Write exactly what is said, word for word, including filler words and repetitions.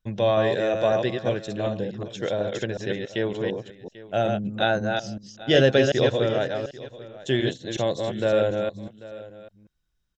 by uh, by a big college in London called Tr uh, Trinity Guildhall, um, and uh, yeah, they basically offer like students the chance to learn